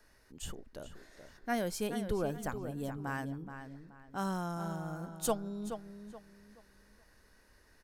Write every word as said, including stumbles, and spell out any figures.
处的。那有些印度人长得也蛮呃中